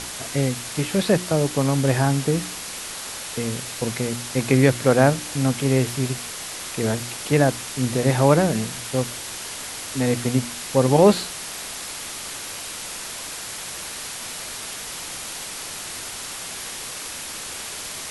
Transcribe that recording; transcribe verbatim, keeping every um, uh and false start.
Eh, que yo haya estado con hombres antes, eh, porque he querido explorar, no quiere decir que va- que quiera interés ahora. Eh, yo me definí por vos.